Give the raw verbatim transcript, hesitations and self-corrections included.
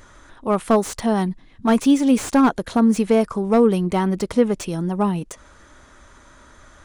or a false turn might easily start the clumsy vehicle rolling down the declivity on the right.